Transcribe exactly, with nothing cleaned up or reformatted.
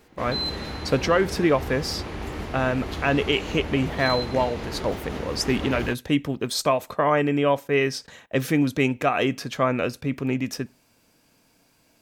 right? So I drove to the office, um, and it hit me how wild this whole thing was. The, you know, there's people, there's staff crying in the office. Everything was being gutted to try and, as people needed to